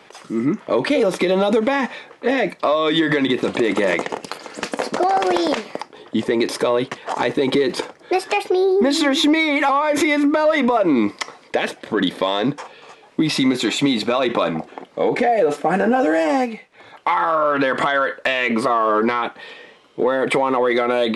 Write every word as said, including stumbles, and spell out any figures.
Mm-hmm. Okay, let's get another ba egg. Oh, you're gonna get the big egg. Scully. You think it's Scully? I think it's Mister Schmeed. Mister Schmeed. Oh, I see his belly button. That's pretty fun. We see Mister Schmeed's belly button. Okay, let's find another egg. Arr, their pirate eggs are not. Which one are we gonna